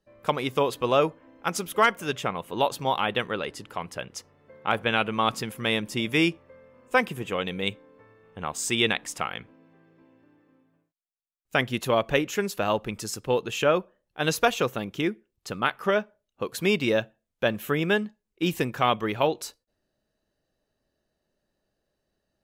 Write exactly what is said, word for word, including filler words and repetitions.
Comment your thoughts below, and subscribe to the channel for lots more ident related content. I've been Adam Martin from A M T V, thank you for joining me, and I'll see you next time. Thank you to our patrons for helping to support the show, and a special thank you to Macra, Hooks Media, Ben Freeman, Ethan Carberry-Holt,